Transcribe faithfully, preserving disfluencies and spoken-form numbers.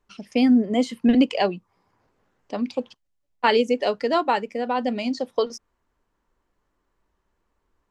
حرفيا ناشف منك قوي. تمام، تحطي عليه زيت او كده، وبعد كده بعد ما ينشف خالص